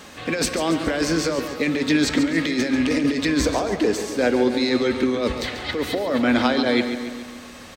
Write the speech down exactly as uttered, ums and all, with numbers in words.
in a strong presence of indigenous communities and indigenous artists that will be able to uh, perform and highlight